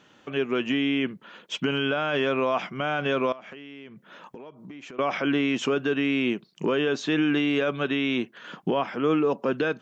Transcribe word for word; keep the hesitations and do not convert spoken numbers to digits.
الرجيم بسم الله الرحمن الرحيم رب اشرح لي صدري ويسر لي أمري واحلل عقدة